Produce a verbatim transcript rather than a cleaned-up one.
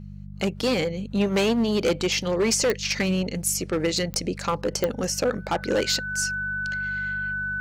Again, you may need additional research, training, and supervision to be competent with certain populations.